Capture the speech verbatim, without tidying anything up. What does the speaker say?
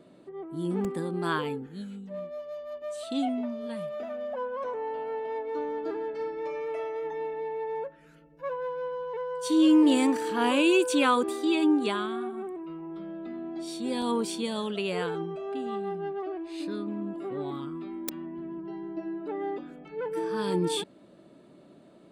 赢得满意青睐。今年海角天涯，潇潇两鬓生华，看去